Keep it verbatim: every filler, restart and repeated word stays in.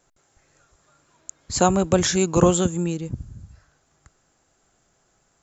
самые большие грозы в мире